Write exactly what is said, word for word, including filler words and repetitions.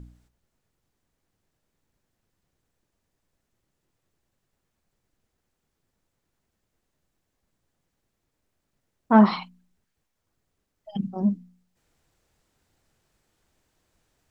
唉，嗯